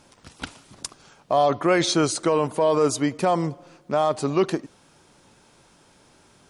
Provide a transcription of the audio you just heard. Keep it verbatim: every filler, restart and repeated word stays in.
Our gracious God and Father, as we come now to look at